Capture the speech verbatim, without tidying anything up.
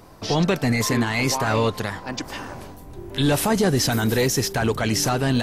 Japón pertenecen a esta otra. La falla de San Andrés está localizada en la